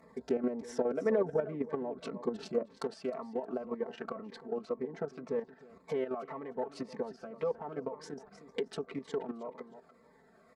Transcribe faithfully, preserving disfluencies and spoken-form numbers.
the gaming. So let me know whether you've unlocked Gus yet, Gus yet, and what level you actually got him towards. I'll be interested to hear like how many boxes you guys saved up, how many boxes it took you to unlock.